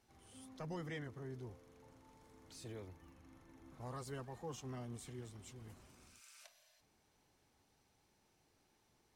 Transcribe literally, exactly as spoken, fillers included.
С тобой время проведу. Серьезно? А разве я похож на несерьезного человека?